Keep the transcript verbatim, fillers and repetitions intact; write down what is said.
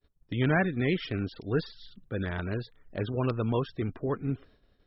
The United Nations lists bananas as one of the most important